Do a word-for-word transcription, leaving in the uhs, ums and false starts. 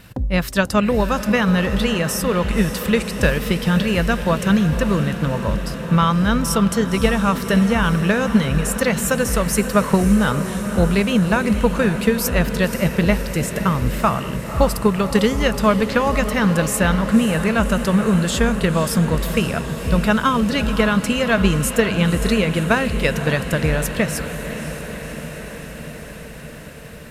Efter att ha lovat vänner resor och utflykter fick han reda på att han inte vunnit något. Mannen, som tidigare haft en hjärnblödning, stressades av situationen och blev inlagd på sjukhus efter ett epileptiskt anfall. Postkodlotteriet har beklagat händelsen och meddelat att de undersöker vad som gått fel. De kan aldrig garantera vinster enligt regelverket, berättar deras press.